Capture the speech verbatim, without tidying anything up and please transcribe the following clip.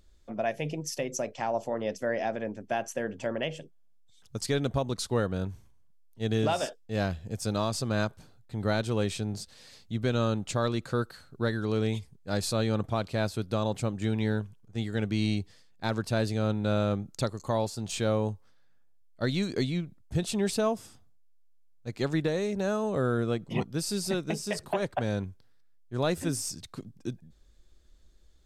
But I think in states like California, it's very evident that that's their determination. Let's get into Public Square, man. It is. Love it. Yeah, it's an awesome app. Congratulations. You've been on Charlie Kirk regularly. I saw you on a podcast with Donald Trump Junior I think you're going to be advertising on um, Tucker Carlson's show. Are you are you pinching yourself like every day now, or like what, this is a, this is quick, man? Your life is.